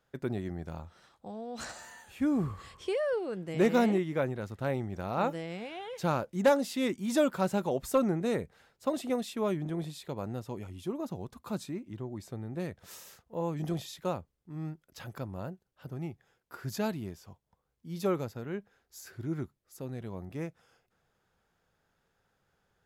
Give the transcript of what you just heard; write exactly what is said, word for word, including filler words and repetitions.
했던 얘기입니다. 어. 휴. 휴. 네. 내가 한 얘기가 아니라서 다행입니다. 네. 자, 이 당시에 이 절 가사가 없었는데 성시경 씨와 윤종신 씨가 만나서 야, 이 절 가사 어떡하지? 이러고 있었는데 어, 윤종신 씨가 음, 잠깐만 하더니 그 자리에서 이 절 가사를 스르륵 써내려간 게